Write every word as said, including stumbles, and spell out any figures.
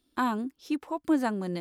आं hip hop मोजां मोनो।